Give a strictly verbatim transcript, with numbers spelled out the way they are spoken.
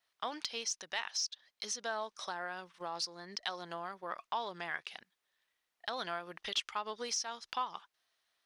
Own taste the best. Isabel, Clara, Rosalind, Eleanor were all American. Eleanor would pitch probably Southpaw.